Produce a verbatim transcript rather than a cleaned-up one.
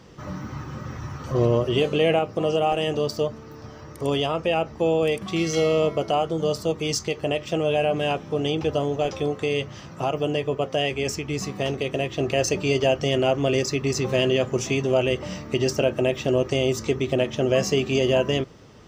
तो ये ब्लेड आपको नज़र आ रहे हैं दोस्तों। तो यहाँ पे आपको एक चीज़ बता दूं दोस्तों कि इसके कनेक्शन वगैरह मैं आपको नहीं बताऊंगा, क्योंकि हर बंदे को पता है कि एसी डीसी फ़ैन के कनेक्शन कैसे किए जाते हैं। नॉर्मल एसी डीसी फ़ैन या खुर्शीद वाले के जिस तरह कनेक्शन होते हैं, इसके भी कनेक्शन वैसे ही किए जाते हैं।